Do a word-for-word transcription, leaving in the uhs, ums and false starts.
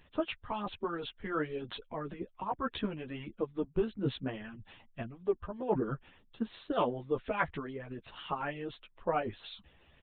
Such prosperous periods are the opportunity of the businessman and of the promoter to sell the factory at its highest price.